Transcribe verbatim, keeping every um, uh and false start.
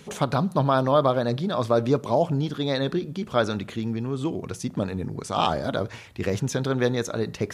verdammt nochmal erneuerbare Energien aus, weil wir brauchen niedrige Energiepreise und die kriegen wir nur so. Das sieht man in den U S A. Ja? Da, die Rechenzentren werden jetzt alle in Texas